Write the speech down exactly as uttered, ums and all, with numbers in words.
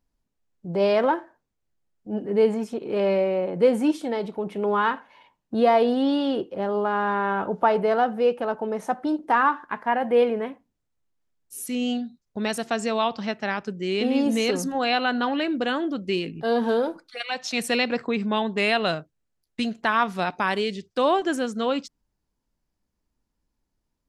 dela, desiste, é, desiste, né, de continuar. E aí ela, o pai dela vê que ela começa a pintar a cara dele, né? Sim, começa a fazer o autorretrato dele, Isso. mesmo ela não lembrando dele. Aham. Porque ela tinha, você lembra que o irmão dela pintava a parede todas as noites